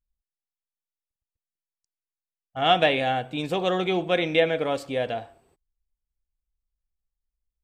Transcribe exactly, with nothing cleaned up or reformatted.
हाँ भाई हाँ, तीन सौ करोड़ के ऊपर इंडिया में क्रॉस किया था।